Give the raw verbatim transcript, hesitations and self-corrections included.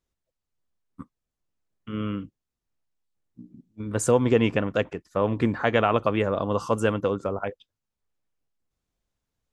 امم. بس هو ميكانيكا انا متاكد، فهو ممكن حاجه لها علاقه بيها بقى، مضخات زي ما انت قلت ولا حاجه.